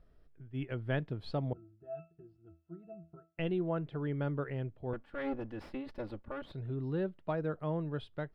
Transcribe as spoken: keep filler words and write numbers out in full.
the event of someone's death is the freedom for anyone to remember and portray the deceased as a person who lived by their own respective